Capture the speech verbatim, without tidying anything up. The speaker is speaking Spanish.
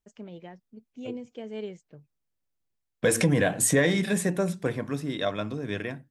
que me digas, tienes que hacer esto. Pues que mira, si hay recetas, por ejemplo, si hablando de birria.